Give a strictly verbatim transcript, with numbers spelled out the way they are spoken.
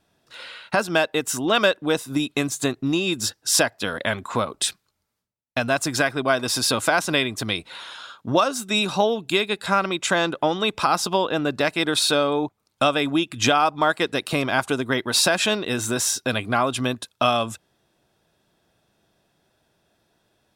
has met its limit with the instant needs sector, end quote. And that's exactly why this is so fascinating to me. Was the whole gig economy trend only possible in the decade or so of a weak job market that came after the Great Recession? Is this an acknowledgement of